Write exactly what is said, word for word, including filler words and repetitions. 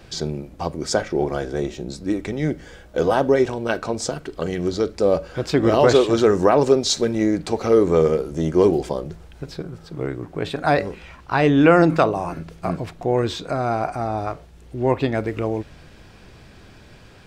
In public sector organisations, can you elaborate on that concept? I mean, was it uh, that's a good was question. It, was it of relevance when you took over the Global Fund? That's a, that's a very good question. I oh. I learned a lot, uh, of course, uh, uh, working at the Global